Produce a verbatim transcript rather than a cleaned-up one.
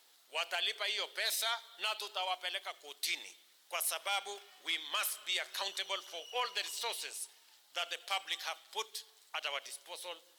watalipa hiyo pesa na tutawapeleka kotini, kwa sababu we must be accountable for all the resources that the public have put at our disposal